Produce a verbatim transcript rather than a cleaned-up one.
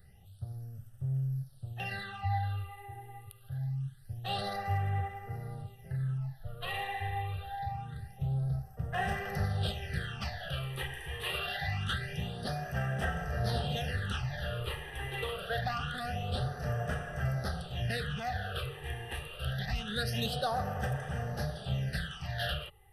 Let's start.